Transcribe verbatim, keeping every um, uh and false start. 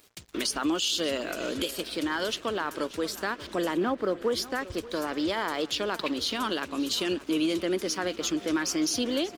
Estamos eh, decepcionados con la propuesta, con la no propuesta que todavía ha hecho la Comisión. La Comisión evidentemente sabe que es un tema sensible.